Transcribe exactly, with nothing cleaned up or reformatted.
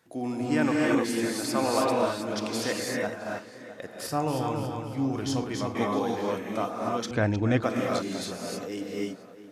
Kun hieno piirre sieltä salolaista on myöskin se, että, että Salo on juuri sopiva kokoinen, että myöskään niin negatiiviset asiat ei, ei